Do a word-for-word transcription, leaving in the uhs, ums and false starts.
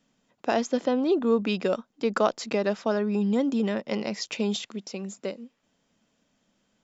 but as the family grew bigger they got together for the reunion dinner and exchanged greetings then.